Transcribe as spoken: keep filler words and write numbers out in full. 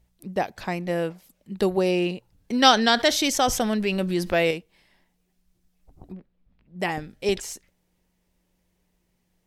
that kind of the way, no, not that she saw someone being abused by them. It's